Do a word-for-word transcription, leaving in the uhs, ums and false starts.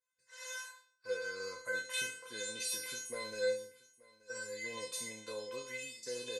Ee, hani Türklerin, işte Türkmenlerin e, yönetiminde olduğu bir devlet.